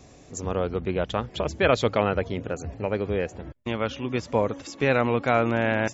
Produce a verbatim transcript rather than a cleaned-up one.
zmarłego biegacza. Trzeba wspierać lokalne takie imprezy, dlatego tu jestem. Ponieważ lubię sport, wspieram lokalne